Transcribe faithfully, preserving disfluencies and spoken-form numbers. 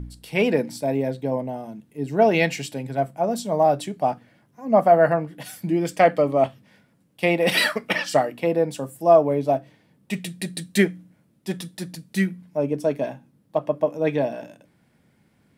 this cadence that he has going on is really interesting because I've I listened to a lot of Tupac. I don't know if I've ever heard him do this type of uh, cadence, sorry, cadence or flow where he's like, do do do do do do do do do, like it's like a like a